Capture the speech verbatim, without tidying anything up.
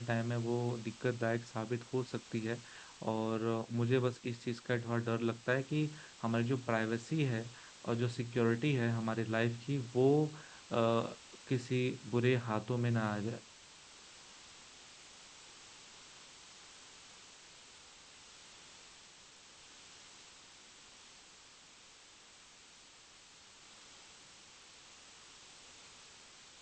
Time में वो दिक्कतदायक साबित हो सकती है। और मुझे बस इस चीज़ का थोड़ा डर लगता है कि हमारी जो प्राइवेसी है और जो सिक्योरिटी है हमारी लाइफ की, वो अ, किसी बुरे हाथों में ना आ जाए।